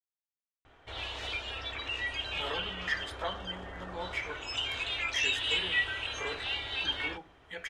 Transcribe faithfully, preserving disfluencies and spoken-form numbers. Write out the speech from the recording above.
Народами, странами много общего. Общую историю, кровь, культуру и общение.